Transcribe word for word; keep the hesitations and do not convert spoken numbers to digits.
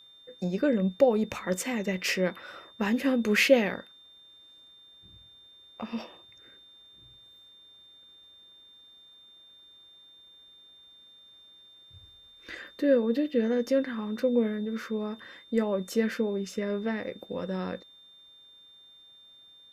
一个人抱一盘菜在吃，完全不 share。哦，对，我就觉得经常中国人就说要接受一些外国的